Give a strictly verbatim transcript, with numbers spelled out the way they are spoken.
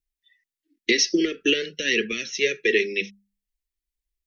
Es una planta herbácea perennifolia.